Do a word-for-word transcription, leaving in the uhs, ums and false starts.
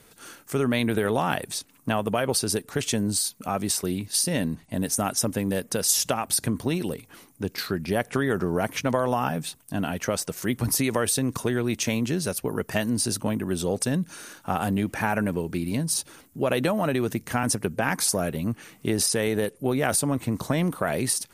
for the remainder of their lives. Now, the Bible says that Christians obviously sin, and it's not something that uh, stops completely. The trajectory or direction of our lives, and I trust the frequency of our sin clearly changes. That's what repentance is going to result in, uh, a new pattern of obedience. What I don't want to do with the concept of backsliding is say that, well, yeah, someone can claim Christ,